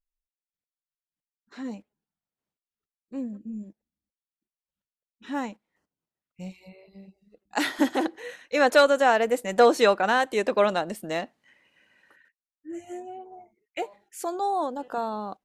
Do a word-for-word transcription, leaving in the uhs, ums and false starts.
はい。うんうん。はい。へえ。今ちょうどじゃああれですね、どうしようかなっていうところなんですね。へえ。え、その、なんか、